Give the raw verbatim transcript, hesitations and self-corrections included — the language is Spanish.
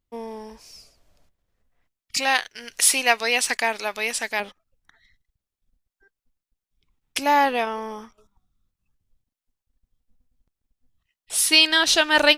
Claro, sí, la podía sacar, la podía sacar. Claro. Sí, no, yo me re